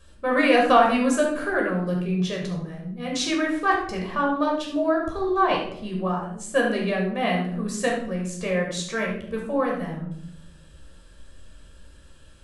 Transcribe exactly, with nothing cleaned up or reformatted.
Maria thought he was a colonel-looking gentleman, and she reflected how much more polite he was than the young men who simply stared straight before them.